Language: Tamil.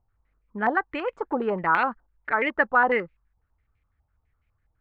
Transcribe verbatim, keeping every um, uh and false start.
நல்லா தேய்ச்சு குளியண்டா, கழுத்த பாரு.